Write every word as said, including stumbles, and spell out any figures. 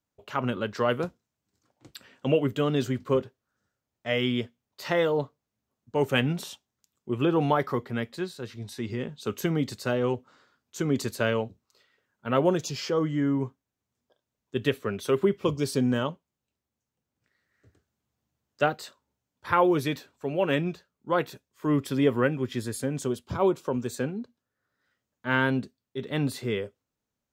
cabinet led driver. And what we've done is we've put a tail both ends with little micro connectors, as you can see here. So two meter tail, two meter tail. And I wanted to show you the difference. So if we plug this in now, that powers it from one end right through to the other end, which is this end. So it's powered from this end and it ends here.